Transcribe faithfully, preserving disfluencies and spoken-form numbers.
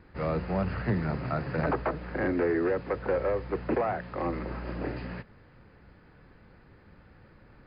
I was wondering about that. And a replica of the plaque on